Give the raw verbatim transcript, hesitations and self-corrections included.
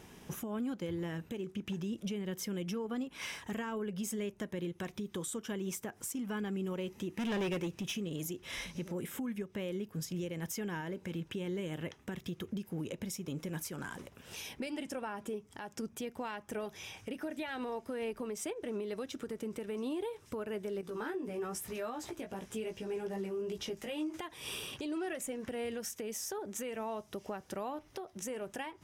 Fonio del, per il P P D, Generazione Giovani, Raul Ghisletta per il Partito Socialista, Silvana Minoretti per la Lega dei Ticinesi e poi Fulvio Pelli, consigliere nazionale per il P L R, partito di cui è presidente nazionale. Ben ritrovati a tutti e quattro. Ricordiamo che come sempre in Mille Voci potete intervenire, porre delle domande ai nostri ospiti a partire più o meno dalle undici e trenta. Il numero è sempre lo stesso, zero otto quattro otto zero tre